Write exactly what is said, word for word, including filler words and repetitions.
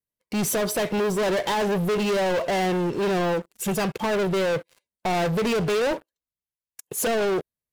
the Substack newsletter as a video, and, you know, since I'm part of their uh, video beta. So